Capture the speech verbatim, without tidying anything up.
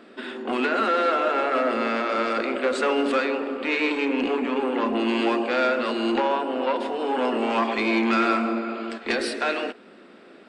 أولئك سوف يؤتيهم أجورهم وكان الله غفورا رحيما. يسأل